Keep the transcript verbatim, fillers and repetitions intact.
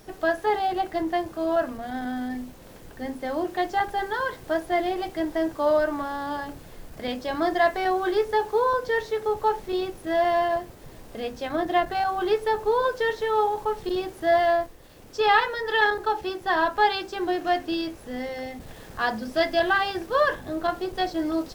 Păsărele cântă în cor, măi, când se urcă ceață în nori, păsărele cântă în cor, măi. Trece mândra pe uliță cu ulcior și cu cofiță, trece mândra pe uliță cu ulcior și cu cofiță. Ce ai mândră în cofiță, apă rece în băibătiță, adusă de la izvor în cofiță și în ulcior.